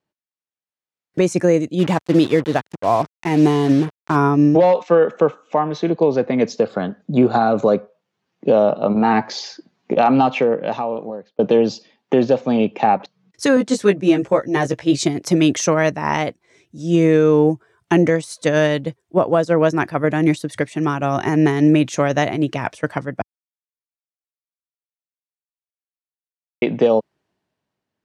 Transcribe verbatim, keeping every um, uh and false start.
basically you'd have to meet your deductible. And then... Um, well, for, for pharmaceuticals, I think it's different. You have like uh, a max... I'm not sure how it works, but there's there's definitely caps. So it just would be important as a patient to make sure that you understood what was or was not covered on your subscription model, and then made sure that any gaps were covered by. They'll